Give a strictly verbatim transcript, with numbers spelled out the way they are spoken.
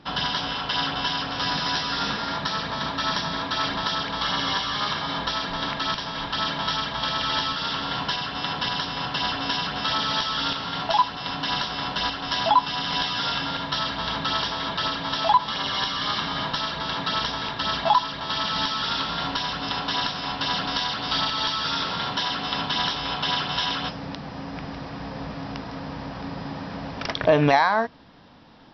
And there